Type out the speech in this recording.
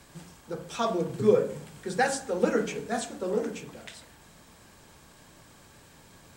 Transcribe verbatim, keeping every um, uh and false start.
the public good, because that's the literature. That's what the literature does.